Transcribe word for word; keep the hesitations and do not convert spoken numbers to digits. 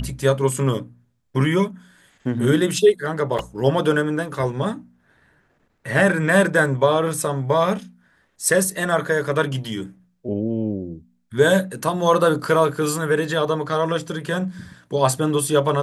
antik tiyatrosunu kuruyor. Hı hı. Öyle bir şey ki kanka, bak Roma döneminden kalma. Her nereden bağırırsan bağır, ses en arkaya kadar gidiyor. Oo. Ve tam o arada bir kral kızını vereceği adamı kararlaştırırken bu Aspendos'u yapan